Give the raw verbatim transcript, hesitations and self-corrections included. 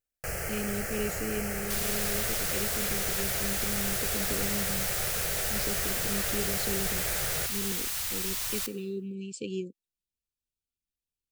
Eh, no me parece nada raro que te quieras compartir íntimamente con todos los demás. No sé, estar tranquilo, soledad, normal, ahora que se ve muy seguido.